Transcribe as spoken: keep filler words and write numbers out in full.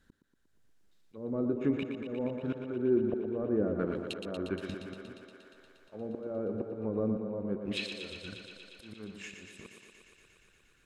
Normalde çünkü devam filmleri var yani genelde film. Ama bayağı bakmadan devam etmiş. Ne düşünüyorsun?